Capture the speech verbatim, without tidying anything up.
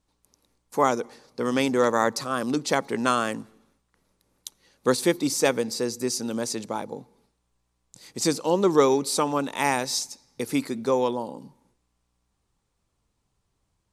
For the, the remainder of our time, Luke chapter nine, verse fifty-seven says this in the Message Bible. It says, on the road, someone asked if he could go along.